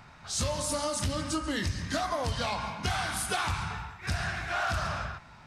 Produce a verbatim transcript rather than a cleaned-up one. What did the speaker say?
So sounds good to me. Come on, y'all. Non-stop.